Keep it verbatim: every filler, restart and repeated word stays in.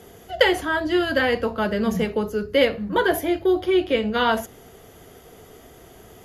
にじゅう代さんじゅう代とかでの整骨ってまだ成功経験が